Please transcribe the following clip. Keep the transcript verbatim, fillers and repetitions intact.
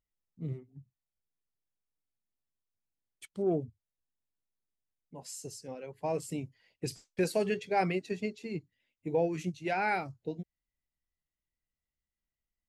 Uhum. Tipo, nossa senhora, eu falo assim, esse pessoal de antigamente, a gente, igual hoje em dia, ah, todo